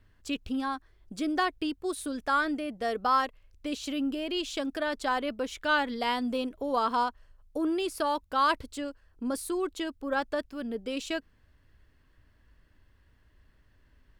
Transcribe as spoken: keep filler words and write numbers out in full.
चिट्ठियां, जिं'दा टीपू सुल्तान दे दरबार ते श्रृंगेरी शंकराचार्य बश्कार लैन देन होआ हा, उन्नी सौ काठ च मैसूर च पुरातत्व निदेशक